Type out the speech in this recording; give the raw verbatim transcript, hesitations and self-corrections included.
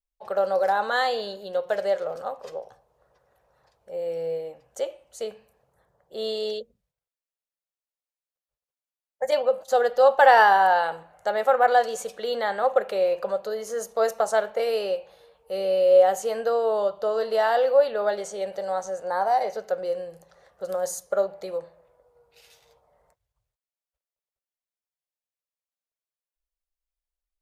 cronograma y, y no perderlo, ¿no? Como, eh, sí, sí. Y sí, sobre todo para también formar la disciplina, ¿no? Porque como tú dices, puedes pasarte eh, haciendo todo el día algo y luego al día siguiente no haces nada. Eso también, pues no es productivo.